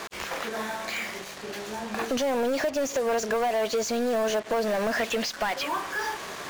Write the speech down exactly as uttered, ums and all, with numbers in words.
Джой, мы не хотим с тобой разговаривать, извини, уже поздно, мы хотим спать.